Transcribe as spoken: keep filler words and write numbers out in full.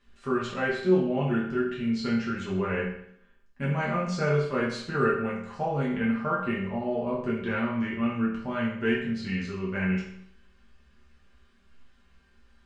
First, I still wandered thirteen centuries away, and my unsatisfied spirit went calling and harking all up and down the unreplying vacancies of a vanished